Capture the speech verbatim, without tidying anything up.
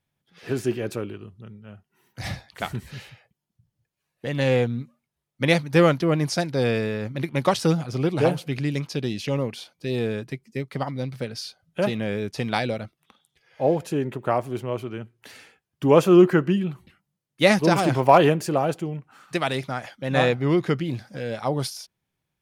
Helst ikke af toilettet, men ja. Klart. men, øh, men ja, det var, det var en interessant, øh, men, men godt sted. Altså Little ja. House, vi kan lige linke til det i show notes. Det, det, det kan varmt anbefales ja. til en, øh, til en lejelørdag. Og til en kop kaffe, hvis man også vil det. Du har også været ude at køre bil. Ja, det har jeg. På vej hen til lejestuen. Det var det ikke, nej. Men nej. Øh, vi var ude at køre bil. Øh, august